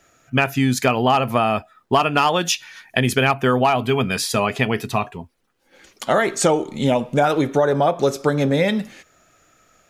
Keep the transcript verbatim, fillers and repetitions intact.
Matthew's got a lot of uh, a lot of knowledge, and he's been out there a while doing this, so I can't wait to talk to him. All right, so you know now that we've brought him up, let's bring him in.